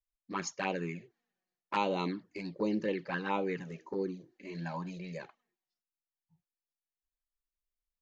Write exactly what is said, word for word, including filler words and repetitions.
Más tarde, Adam encuentra el cadáver de Cory en la orilla.